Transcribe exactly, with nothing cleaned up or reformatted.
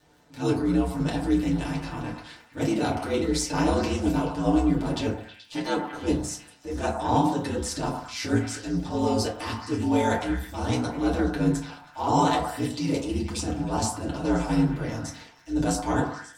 Pellegrino from Everything to Iconic. Ready to upgrade your style game without blowing your budget? Check out Quince. They've got all the good stuff, shirts and polos, activewear, and fine leather goods, all at fifty to eighty percent less than other high-end brands. And the best part?